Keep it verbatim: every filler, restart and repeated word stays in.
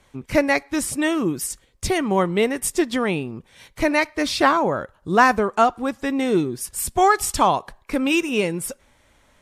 Connect the snooze, ten more minutes to dream. Connect the shower, lather up with the news, sports talk, comedians,